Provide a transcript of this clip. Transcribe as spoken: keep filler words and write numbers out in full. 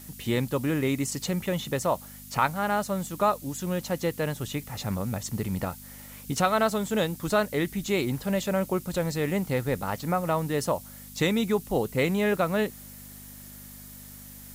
비엠더블유 레이디스 챔피언십에서 장하나 선수가 우승을 차지했다는 소식 다시 한번 말씀드립니다. 이 장하나 선수는 부산 엘피지에이 인터내셔널 골프장에서 열린 대회 마지막 라운드에서 재미교포 데니엘 강을